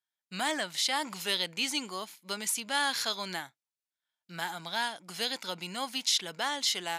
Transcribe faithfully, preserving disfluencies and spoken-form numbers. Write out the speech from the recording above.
מה לבשה גברת דיזינגוף במסיבה האחרונה? מה אמרה גברת רבינוביץ' לבעל שלה